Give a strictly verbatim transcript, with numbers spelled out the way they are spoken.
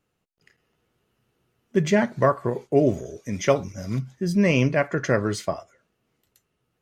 The Jack Barker Oval in Cheltenham is named after Trevor's father.